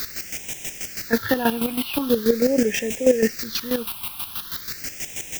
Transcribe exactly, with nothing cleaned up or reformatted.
Après la révolution de velours, le château est restitué au